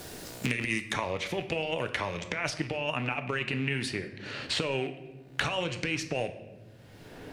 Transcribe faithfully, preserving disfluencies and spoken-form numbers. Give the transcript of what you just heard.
maybe college football or college basketball. I'm not breaking news here. So college baseball